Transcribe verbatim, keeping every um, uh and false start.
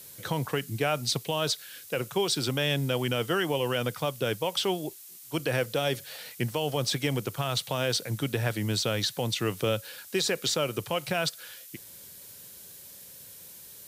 Concrete and Garden Supplies. That, of course, is a man uh, we know very well around the club, Dave Boxall. Good to have Dave involved once again with the past players, and good to have him as a sponsor of uh, this episode of the podcast.